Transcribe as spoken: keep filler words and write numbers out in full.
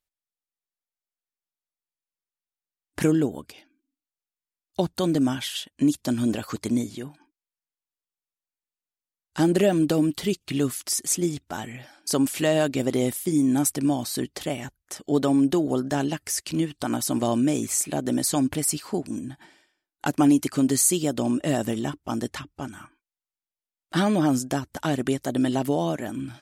Prolog. åttonde mars nittonhundrasjuttionio. Han drömde om tryckluftsslipar som flög över det finaste masurträt och de dolda laxknutarna som var mejslade med sån precision att man inte kunde se de överlappande tapparna. Han och hans datt arbetade med lavoaren